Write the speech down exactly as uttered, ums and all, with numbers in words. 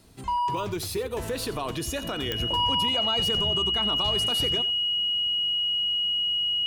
Quando chega o Festival de Sertanejo, o dia mais redondo do Carnaval está chegando.